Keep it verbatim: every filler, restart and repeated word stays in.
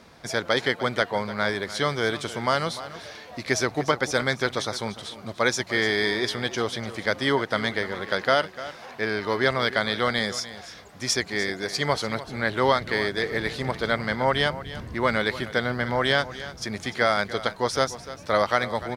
Es el país que cuenta con una dirección de derechos humanos y que se ocupa especialmente de estos asuntos. Nos parece que es un hecho significativo que también hay que recalcar. El gobierno de Canelones dice que decimos en un eslogan que elegimos tener memoria, y bueno, elegir tener memoria significa, entre otras cosas, trabajar en conjunto.